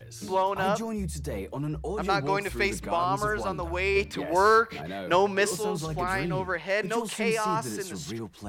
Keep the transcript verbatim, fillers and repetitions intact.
blown up. I join you today on an I'm not going to face bombers on the way to yes, work. No missiles like flying overhead. No chaos in the